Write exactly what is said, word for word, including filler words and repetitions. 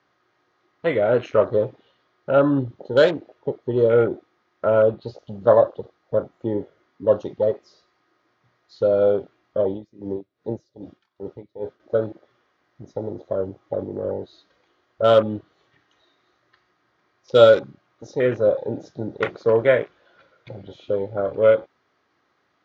Hey guys, Shrug here. Um, today, quick video, uh, just developed quite a few logic gates. So, uh, using the instant repeater thing, and someone's find finding errors. Um, so, this here's an instant X O R gate. I'll just show you how it works.